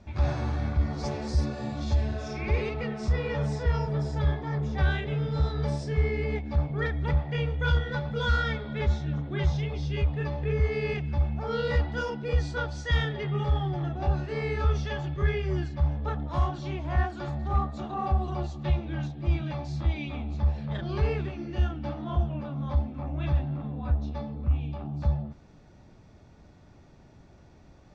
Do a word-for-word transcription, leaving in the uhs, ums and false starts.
She can see herself, the sun shining on the sea, reflecting from the flying fishes, wishing she could be a little piece of sandy blown above the ocean's breeze. But all she has is thoughts of all those fingers peeling seeds and leaving them to mold among the women watching weeds.